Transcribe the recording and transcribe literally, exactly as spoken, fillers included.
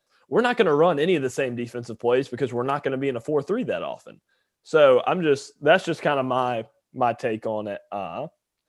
we're not going to run any of the same defensive plays because we're not going to be in a four three that often. So I'm just, that's just kind of my, my take on it. Uh,